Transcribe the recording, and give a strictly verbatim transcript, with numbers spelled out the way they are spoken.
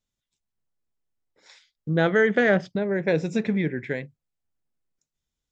Not very fast, not very fast. It's a commuter train.